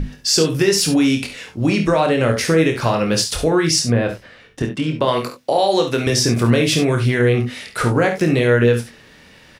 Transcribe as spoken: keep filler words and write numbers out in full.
So this week, we brought in our trade economist, Tori Smith, to debunk all of the misinformation we're hearing, correct the narrative,